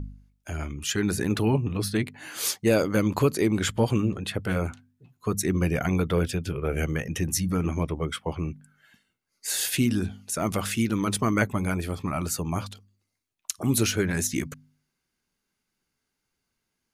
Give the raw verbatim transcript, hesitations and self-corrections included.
Ähm, schönes Intro, lustig. Ja, wir haben kurz eben gesprochen und ich habe ja kurz eben bei dir angedeutet oder wir haben ja intensiver nochmal drüber gesprochen. Es ist viel, es ist einfach viel und manchmal merkt man gar nicht, was man alles so macht. Umso schöner ist die